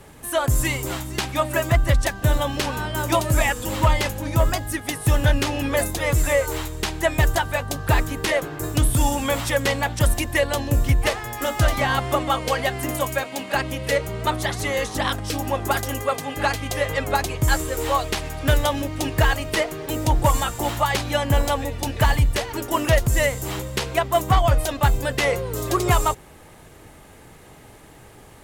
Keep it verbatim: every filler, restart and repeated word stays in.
Santi, yo vle mette chak dans la moun. Yo fait tout doyen pour yo mettre division dans nous. M'espérer, te mettre avec ou ka quitter. Nous sous même chemin n'a juste quitter l'amour quitter. Longtemps y'a pas parole, y'a petite sont fait pour m'ka quitter. M'a chercher chaque jour, moi pas une fois pour m'ka quitter. M'pa ge assez fort, dans l'amour pour m'qualité. M'pourquoi m'accompagner dans l'amour pour m'qualité. M'kon rete, y'a pas parole sans m'bat me dé.